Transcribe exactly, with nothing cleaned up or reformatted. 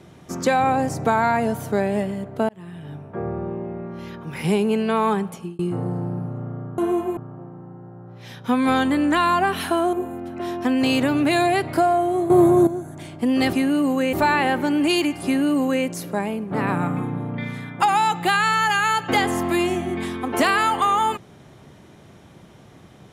It's just by a thread, but I'm, I'm hanging on to you. I'm running out of hope, I need a miracle. And if you, if I ever needed you, it's right now. Oh God, I'm desperate, I'm down on